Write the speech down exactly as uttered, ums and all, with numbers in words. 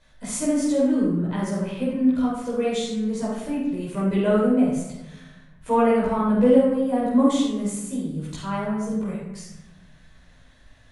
A sinister loom as of a hidden conflagration lit up faintly from below the mist, falling upon a billowy and motionless sea of tiles and bricks.